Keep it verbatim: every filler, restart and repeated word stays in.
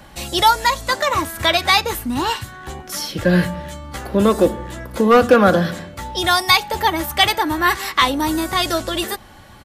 いろんな人から好かれたいですね。違う、この子小悪魔だ。いろんな人から好かれたまま曖昧な態度を取り続け